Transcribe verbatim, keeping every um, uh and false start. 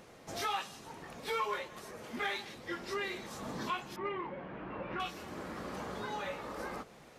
Just do it! Make your dreams come true! Just do it!